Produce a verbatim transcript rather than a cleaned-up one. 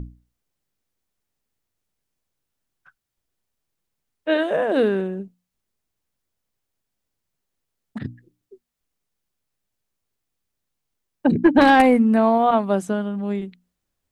Uh. Ay, no, ambas son muy